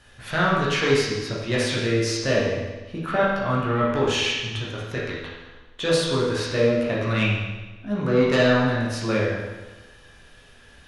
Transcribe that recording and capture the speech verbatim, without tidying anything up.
Found the traces of yesterday's stag, he crept under a bush into the thicket, just where the stag had lain, and lay down in its lair.